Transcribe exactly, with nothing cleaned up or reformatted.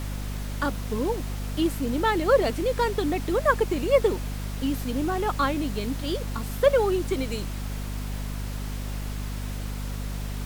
అబ్బో! ఈ సినిమాలో రజనీకాంత్ ఉన్నట్టు నాకు తెలియదు. ఈ సినిమాలో ఆయన ఎంట్రీ అస్సలు ఊహించనిది.